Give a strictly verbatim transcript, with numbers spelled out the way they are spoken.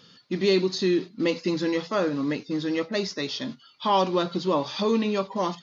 You'll be able to make things on your phone or make things on your PlayStation. Hard work as well, honing your craft